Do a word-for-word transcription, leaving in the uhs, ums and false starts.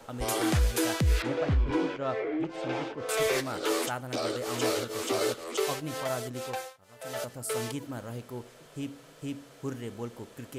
अमेरिकामा रहेका नेपाली खेलकुद र गीत सङ्गीतको क्षेत्रमा साधना गर्दै आउनु भएको शब्द अग्नि पराजुलीको रचना तथा सङ्गीतमा रहेको हिप हिप हुर्रे बोलको क्रिकेट